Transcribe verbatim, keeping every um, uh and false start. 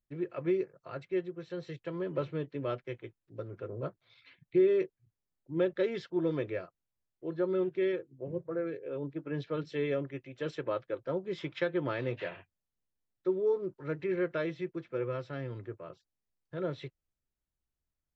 अभी अभी आज के एजुकेशन सिस्टम में, बस मैं इतनी बात कह के बंद करूंगा कि मैं कई स्कूलों में गया, और जब मैं उनके बहुत बड़े उनके प्रिंसिपल से या उनके टीचर से बात करता हूँ कि शिक्षा के मायने क्या है, तो वो रटी रटाई सी कुछ परिभाषाएं उनके पास है ना।